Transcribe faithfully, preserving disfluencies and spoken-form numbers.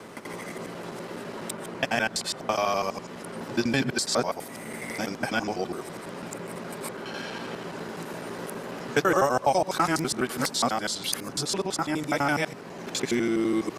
and uh, the name itself, an animal group. There are all kinds of different sciences, from this little tiny guy to